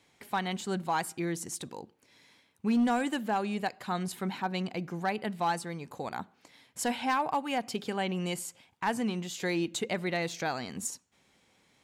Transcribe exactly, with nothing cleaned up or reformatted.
financial advice irresistible. We know the value that comes from having a great advisor in your corner. So how are we articulating this as an industry to everyday Australians?